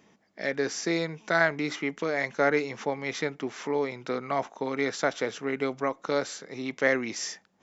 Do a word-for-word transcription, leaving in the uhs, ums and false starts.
At the same time these people encourage information to flow into North Korea such as radio broadcasts he parries